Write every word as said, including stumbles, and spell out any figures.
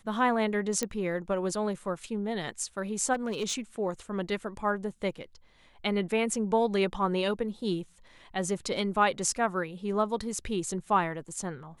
The Highlander disappeared, but it was only for a few minutes, for he suddenly issued forth from a different part of the thicket, and advancing boldly upon the open heath, as if to invite discovery, he levelled his piece and fired at the sentinel.